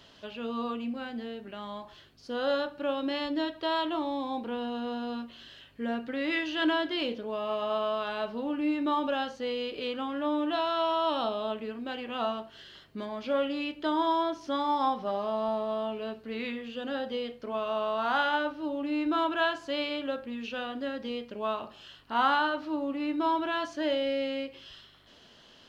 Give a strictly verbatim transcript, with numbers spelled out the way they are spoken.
Joli moine blanc se promène à l'ombre. Le plus jeune des trois a voulu m'embrasser et l'on l'on la l'urmalira. Mon joli temps s'en va. Le plus jeune des trois a voulu m'embrasser. Le plus jeune des trois a voulu m'embrasser.